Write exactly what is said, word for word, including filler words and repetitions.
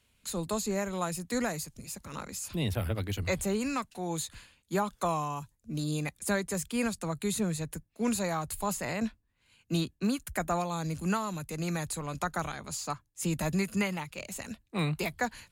sulla tosi erilaiset yleisöt niissä kanavissa? Niin, se on hyvä kysymys. Että se innokkuus jakaa, niin se on itse asiassa kiinnostava kysymys, että kun sä jaat faseen, niin mitkä tavallaan niin kuin naamat ja nimet sulla on takaraivossa siitä, että nyt ne näkee sen. Mm. Tiedätkö?